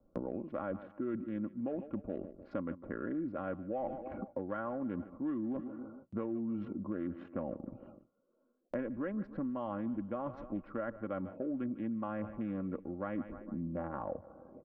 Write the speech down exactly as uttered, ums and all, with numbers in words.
I've stood in multiple cemeteries. I've walked around and through those gravestones. And it brings to mind the gospel tract that I'm holding in my hand right now.